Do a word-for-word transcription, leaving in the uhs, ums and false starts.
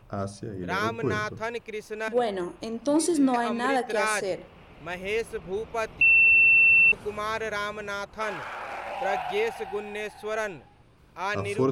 hacia el aeropuerto. Bueno, entonces no hay nada que hacer. Mahesh Bhupati, Kumar Ramanathan, Pragyesh Gunneswaran,